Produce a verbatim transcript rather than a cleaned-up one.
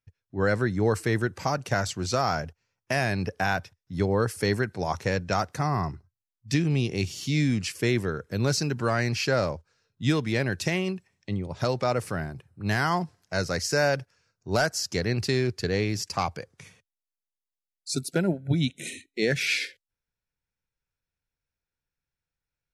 wherever your favorite podcasts reside, and at your favorite blockhead dot com. Do me a huge favor and listen to Brian's show. You'll be entertained and you'll help out a friend. Now, as I said, let's get into today's topic. So it's been a week-ish